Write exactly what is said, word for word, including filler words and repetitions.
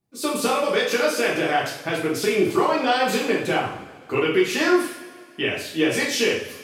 Some son of a bitch in a Santa hat has been seen throwing knives in Midtown. Could it be Shiv? Yes, yes, it's Shiv.